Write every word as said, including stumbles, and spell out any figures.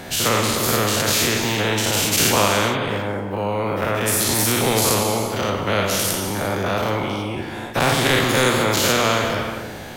rozpoznać jedni ręczą indywidualem, bo rada jest zwykłą osobą, która wybrała się kandydatą i tak jak